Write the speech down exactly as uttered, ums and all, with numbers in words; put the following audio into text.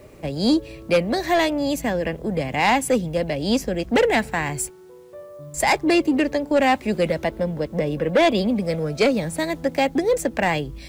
bayi dan menghalangi saluran udara sehingga bayi sulit bernafas. Saat bayi tidur tengkurap juga dapat membuat bayi berbaring dengan wajah yang sangat dekat dengan spray.